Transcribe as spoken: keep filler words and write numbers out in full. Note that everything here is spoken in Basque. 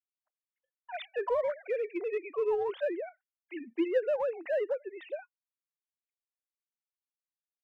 Egorrazkiarekin irekiko dugu saia. Pinpiria dagoen gai bat dira.